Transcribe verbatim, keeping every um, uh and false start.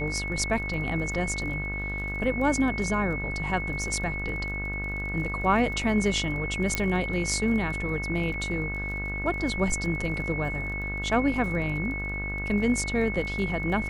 respecting Emma's destiny, but it was not desirable to have them suspected, and the quiet transition which Mister Knightley soon afterwards made to, "What does Weston think of the weather? Shall we have rain?" convinced her that he had nothing